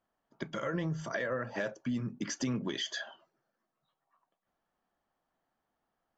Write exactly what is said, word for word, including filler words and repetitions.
The burning fire had been extinguished.